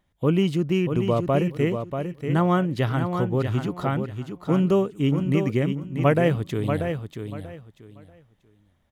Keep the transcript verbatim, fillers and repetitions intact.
ᱚᱞᱤ ᱡᱩᱫᱤ ᱰᱩᱵᱟᱹ ᱵᱟᱨᱮᱛᱮ ᱱᱟᱣᱟᱱ ᱡᱟᱦᱟᱱ ᱠᱷᱚᱵᱚᱨ ᱦᱤᱡᱩᱜ ᱠᱷᱟᱱ ᱩᱱᱫᱚ ᱤᱧ ᱱᱤᱛᱜᱮᱢ ᱵᱟᱰᱟᱭ ᱦᱚᱪᱚᱭᱤᱧᱟ ᱾